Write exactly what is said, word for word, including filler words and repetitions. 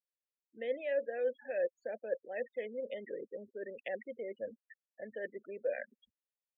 Many of those hurt suffered life-changing injuries including amputation and third-degree burns.